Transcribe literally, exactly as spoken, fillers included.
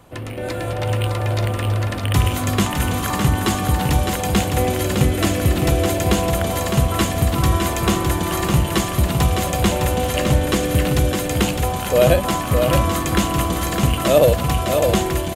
What? What? Oh, oh.